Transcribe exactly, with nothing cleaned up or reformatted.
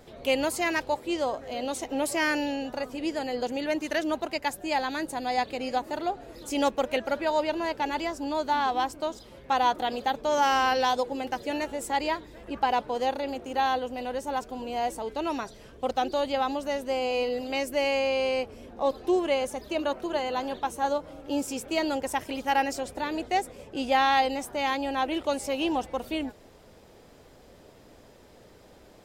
que no se han acogido, eh, no, se, no se han recibido en el dos mil veintitrés, no porque Castilla-La Mancha no haya querido hacerlo, sino porque el propio Gobierno de Canarias no da abastos para tramitar toda la documentación necesaria y para poder remitir a los menores a las comunidades autónomas. Por tanto, llevamos desde el mes de octubre, septiembre-octubre del año pasado, insistiendo en que se agilizaran esos trámites y ya en este año, en abril, conseguimos por fin